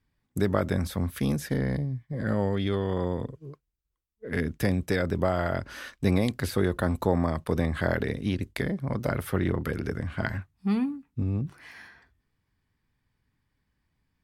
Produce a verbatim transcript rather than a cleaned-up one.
Det var den som finns och jag tänkte att det var den enkla så jag kan komma på den här yrket och därför jag valde den här. Mm. Mm.